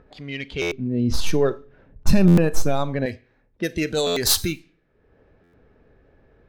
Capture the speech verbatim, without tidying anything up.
communicate in these short ten minutes that I'm going to get the ability to speak.